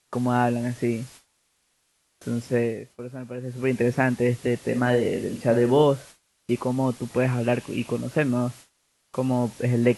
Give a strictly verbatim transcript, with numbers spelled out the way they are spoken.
cómo hablan así. Entonces, por eso me parece súper interesante este tema de, del chat de voz y cómo tú puedes hablar y conocer, ¿no? Cómo es el